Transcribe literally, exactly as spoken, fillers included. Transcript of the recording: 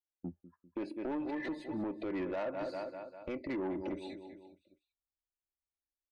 dispositivos motorizados, entre outros.